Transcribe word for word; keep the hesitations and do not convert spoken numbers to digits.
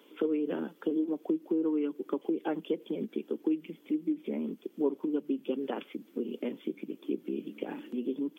sawira kalima koy koy roya ko koy enquête yente ko koy distribution bor ko ga be gandar ci insécurité be riga ligue